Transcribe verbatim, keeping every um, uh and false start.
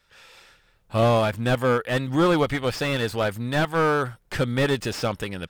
Oh, I've never, and really what people are saying is, well, I've never committed to something in the